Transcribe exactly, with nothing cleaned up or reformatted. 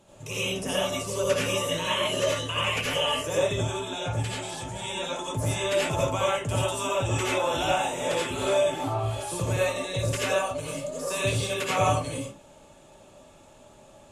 So many niggas stop me, say shit about me.